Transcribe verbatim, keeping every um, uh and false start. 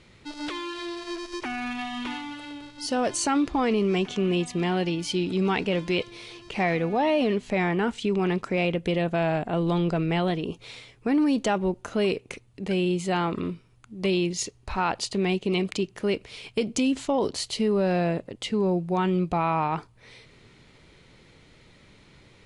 So at some point in making these melodies, you, you might get a bit carried away, and fair enough, you want to create a bit of a, a longer melody. When we double click these um, these parts to make an empty clip, it defaults to a to a one bar.